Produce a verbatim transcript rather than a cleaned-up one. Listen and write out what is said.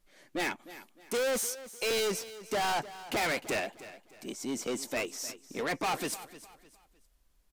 Now, this is the character. This is his face. You rip off his...